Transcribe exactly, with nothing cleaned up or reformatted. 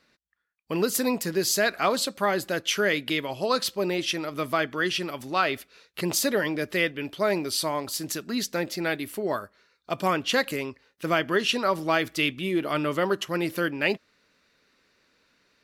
When listening to this set, I was surprised that Trey gave a whole explanation of the vibration of life, considering that they had been playing the song since at least nineteen ninety-four. Upon checking, The Vibration of Life debuted on November twenty-third, nineteen